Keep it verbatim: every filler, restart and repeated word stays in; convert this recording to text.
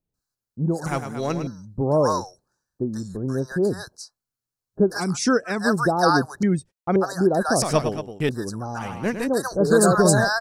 You don't have, have one, one bro that you bring your kids. Because I'm sure every guy would choose. I mean, dude, I saw a couple kids that were nine. They don't.